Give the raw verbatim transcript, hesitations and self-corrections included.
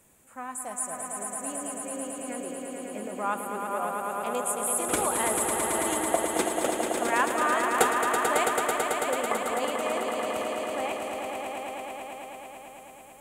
processor is really, really handy in the raw food world. And it's as simple as putting graph on, click, putting a blade in, click,